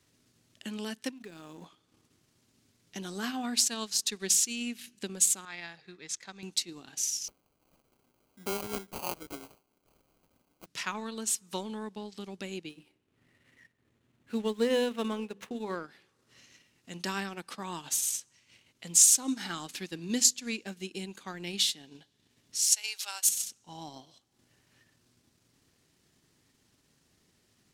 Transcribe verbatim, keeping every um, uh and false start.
and let them go and allow ourselves to receive the Messiah who is coming to us. Born in poverty. A powerless, vulnerable little baby who will live among the poor and die on a cross, and somehow, through the mystery of the incarnation, save us all.